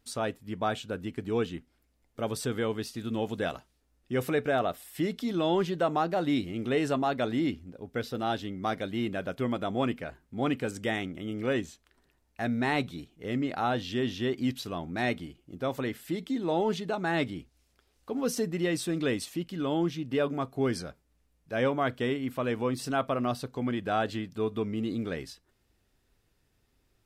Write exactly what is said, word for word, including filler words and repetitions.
site debaixo da dica de hoje para você ver o vestido novo dela. E eu falei para ela, fique longe da Magali. Em inglês, a Magali, o personagem Magali, né, da Turma da Mônica, Mônica's Gang em inglês, é Maggie, M A G G Y, Maggie. Então eu falei, fique longe da Maggie. Como você diria isso em inglês? Fique longe de alguma coisa. Daí eu marquei e falei, vou ensinar para a nossa comunidade do domínio inglês.